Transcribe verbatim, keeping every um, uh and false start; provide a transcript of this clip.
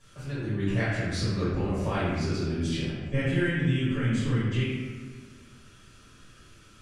Definitely recapturing some of their bona fides as a news channel. Yeah, if you're into the Ukraine story, Jake